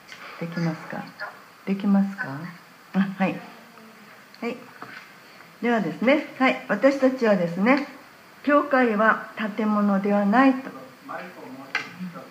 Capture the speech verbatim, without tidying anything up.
できますか？できますか？あ、はい。はい。ではですね、はい、私たちはですね、教会は建物ではないと。